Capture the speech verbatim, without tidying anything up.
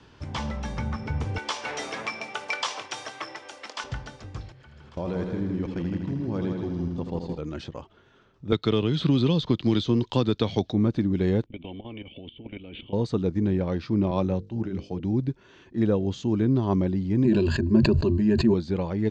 على إثر يحييكم وعليكم تفاصيل النشرة. ذكر رئيس الوزراء سكوت موريسون قادة حكومات الولايات بضمان حصول الأشخاص الذين يعيشون على طول الحدود إلى وصول عملي إلى الخدمات الطبية والزراعية